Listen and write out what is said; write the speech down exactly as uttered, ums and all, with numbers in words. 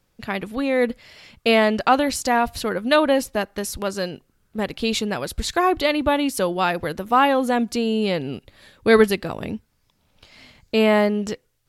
kind of weird. And other staff sort of noticed that this wasn't medication that was prescribed to anybody, so why were the vials empty and where was it going? And